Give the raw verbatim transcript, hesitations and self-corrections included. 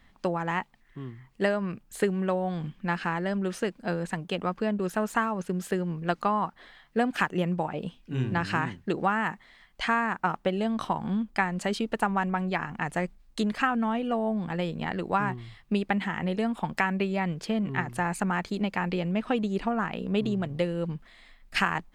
ตัวแล้วเริ่มซึมลงนะคะเริ่มรู้สึกเออสังเกตว่าเพื่อนดูเศร้าๆซึมๆแล้วก็เริ่มขาดเรียนบ่อยนะคะหรือว่าถ้าเออเป็นเรื่องของการใช้ชีวิตประจำวันบางอย่างอาจจะกินข้าวน้อยลงอะไรอย่างเงี้ยหรือว่ามีปัญหาในเรื่องของการเรียนเช่นอาจจะสมาธิในการเรียนไม่ค่อยดีเท่าไหร่ไม่ดีเหมือนเดิมขาด